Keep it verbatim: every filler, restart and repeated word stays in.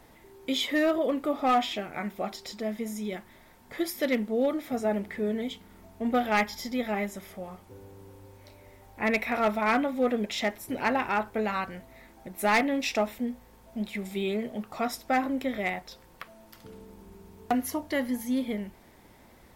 »Ich höre und gehorche«, antwortete der Wesir, küsste den Boden vor seinem König und bereitete die Reise vor. Eine Karawane wurde mit Schätzen aller Art beladen, mit seidenen Stoffen und Juwelen und kostbarem Gerät. Dann zog der Wesir hin,